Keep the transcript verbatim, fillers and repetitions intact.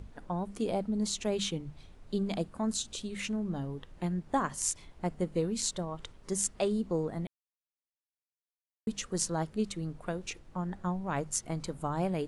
of the administration in a constitutional mode, and thus, at the very start, disable an which was likely to encroach on our rights and to violate